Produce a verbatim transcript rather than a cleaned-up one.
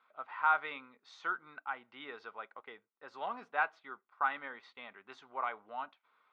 of having certain ideas of like, okay, as long as that's your primary standard, this is what I want